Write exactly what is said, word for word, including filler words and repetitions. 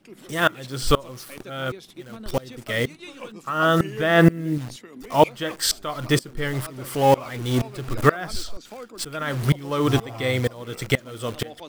yeah, I just sort of uh, you know, played the game, and then objects started disappearing from the floor that I needed to progress. So then I reloaded the game in order to get those objects